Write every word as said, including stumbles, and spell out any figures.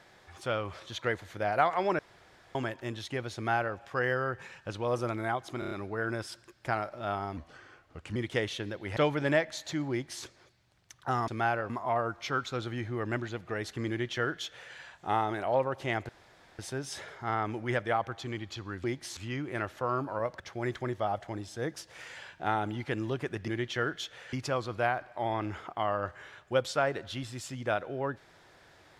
So just grateful for that. I, I want to take a moment and just give us a matter of prayer as well as an announcement and an awareness kind of um, communication that we have. So over the next two weeks, um, it's a matter of our church, those of you who are members of Grace Community Church, um, and all of our campuses, um, we have the opportunity to review and affirm our up twenty twenty-five twenty-six. Um, you can look at the Community Church, details of that on our website at g c c dot org.